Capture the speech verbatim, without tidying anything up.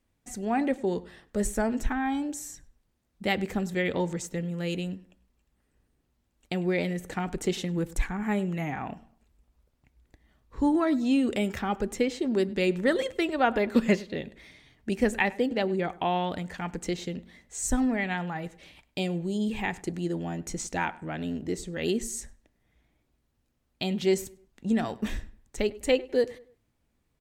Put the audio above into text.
It's wonderful, but sometimes that becomes very overstimulating. And we're in this competition with time now. Who are you in competition with, babe? Really think about that question, because I think that we are all in competition somewhere in our life, and we have to be the one to stop running this race and just, you know, take take the